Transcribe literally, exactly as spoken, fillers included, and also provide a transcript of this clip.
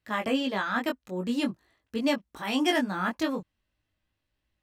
കടയിൽ ആകെ പൊടിയും പിന്നെ ഭയങ്കര നാറ്റവും.